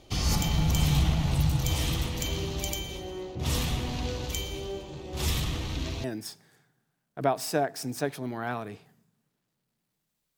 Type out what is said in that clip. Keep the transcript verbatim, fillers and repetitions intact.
About sex and sexual immorality.